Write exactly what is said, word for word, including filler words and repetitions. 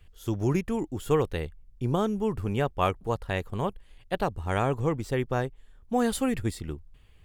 চুবুৰীটোৰ ওচৰতে ইমানবোৰ ধুনীয়া পাৰ্ক পোৱা ঠাই এখনত এটা ভাড়াৰ ঘৰ বিচাৰি পাই মই আচৰিত হৈছিলোঁ।